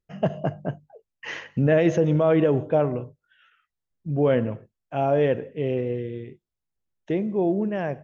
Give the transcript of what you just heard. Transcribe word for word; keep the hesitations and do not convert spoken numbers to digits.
Nadie se animaba a ir a buscarlo. Bueno, a ver, eh, tengo una